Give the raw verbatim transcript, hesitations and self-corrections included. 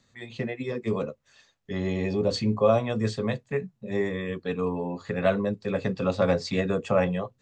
bioingeniería, que bueno, eh, dura cinco años, diez semestres, eh, pero generalmente la gente lo saca en siete, ocho años.